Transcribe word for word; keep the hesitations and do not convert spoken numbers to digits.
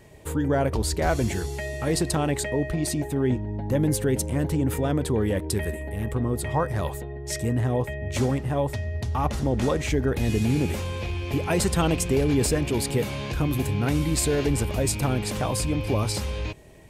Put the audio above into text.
Free radical scavenger, Isotonix O P C three demonstrates anti-inflammatory activity and promotes heart health, skin health, joint health, optimal blood sugar, and immunity. The Isotonix Daily Essentials Kit comes with ninety servings of Isotonix Calcium Plus,